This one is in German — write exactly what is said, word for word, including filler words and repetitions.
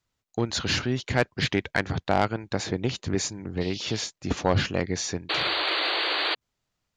Unsere Schwierigkeit besteht einfach darin, dass wir nicht wissen, welches die Vorschläge sind.